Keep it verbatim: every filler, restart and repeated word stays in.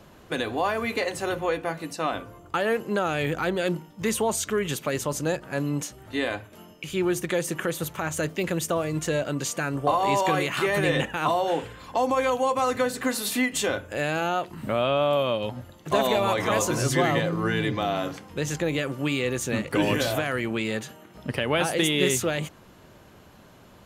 Minute, why are we getting teleported back in time? I don't know. I mean, this was Scrooge's place, wasn't it? And yeah, he was the ghost of Christmas past. I think I'm starting to understand what oh, is going to be I happening it. now. Oh, oh my God! What about the ghost of Christmas future? Yeah. Oh. Don't forget oh about my God! This is going to well. get really mad. This is going to get weird, isn't it? God, yeah. It's very weird. Okay, where's uh, the? It's this way.